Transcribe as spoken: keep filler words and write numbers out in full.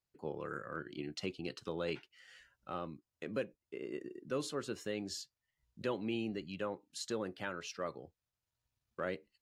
or, or, you know, taking it to the lake. Um, but it, those sorts of things don't mean that you don't still encounter struggle, right?